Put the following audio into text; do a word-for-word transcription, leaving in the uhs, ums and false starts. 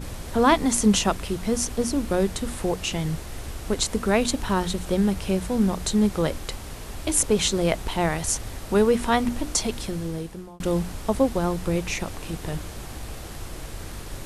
Politeness in shopkeepers is a road to fortune, which the greater part of them are careful not to neglect, especially at Paris, where we find particularly the model of a well-bred shopkeeper.